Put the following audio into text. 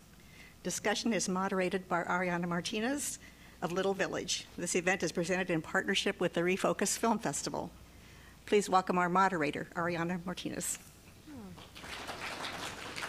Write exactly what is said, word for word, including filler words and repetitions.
Discussion is moderated by Ariana Martinez of Little Village. This event is presented in partnership with the Refocus Film Festival. Please welcome our moderator, Ariana Martinez.